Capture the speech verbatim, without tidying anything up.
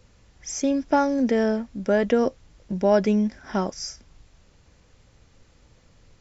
Simpang De Bedok Boarding House